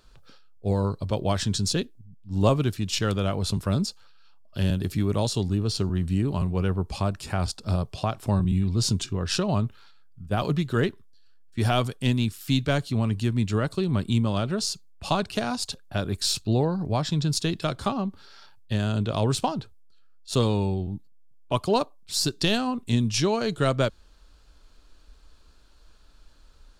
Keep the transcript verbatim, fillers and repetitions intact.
or about Washington State, love it if you'd share that out with some friends. And if you would also leave us a review on whatever podcast uh, platform you listen to our show on, that would be great. If you have any feedback you want to give me directly, my email address, podcast at explore washington state dot com, and I'll respond. So buckle up, sit down, enjoy, grab that